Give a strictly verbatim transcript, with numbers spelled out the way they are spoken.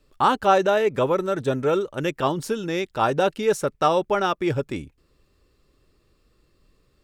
આ કાયદાએ governor general અને કાઉન્સિલને કાયદાકીય સત્તાઓ પણ આપી હતી.